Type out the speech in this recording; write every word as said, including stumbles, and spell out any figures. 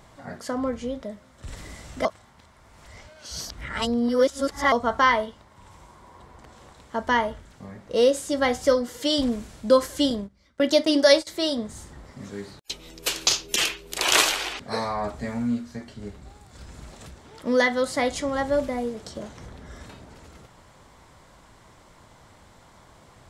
Só mordida. Ô, papai. Papai. Oi. Esse vai ser o fim do fim. Porque tem dois fins. Tem dois. Ah, tem um mix aqui. Um level sete e um level dez aqui, ó.